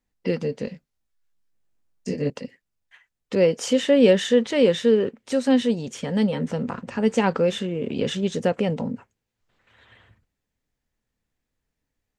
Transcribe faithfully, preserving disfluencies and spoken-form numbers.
对对对对对对对，其实也是，这也是就算是以前的年份吧，它的价格是也是一直在变动的。